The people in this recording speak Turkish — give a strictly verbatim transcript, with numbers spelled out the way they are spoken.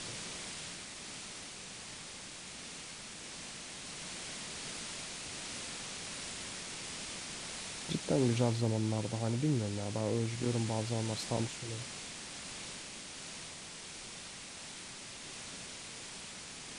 Cidden güzel zamanlarda, hani bilmiyorum ya, ben özlüyorum bazı anlar Samsun'u.